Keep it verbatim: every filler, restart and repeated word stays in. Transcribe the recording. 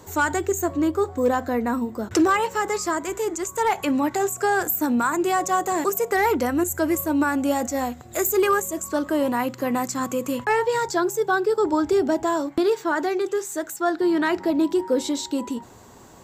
Father के सपने को पूरा करना होगा। तुम्हारे फादर चाहते थे जिस तरह इमोर्टल्स को सम्मान दिया जाता है उसी तरह डेमंस को भी सम्मान दिया जाए, इसलिए वो सिक्स वर्ल्ड को यूनाइट करना चाहते थे। और अभी यहाँ चंग सी बांकी को बोलते हुए बताओ मेरे फादर ने तो सिक्स वर्ल्ड को यूनाइट करने की कोशिश की थी,